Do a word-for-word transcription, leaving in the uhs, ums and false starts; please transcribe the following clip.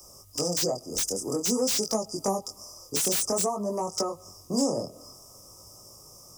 Teraz jak jesteś? Urodziłeś się tak i tak? Jesteś skazany na to? Nie.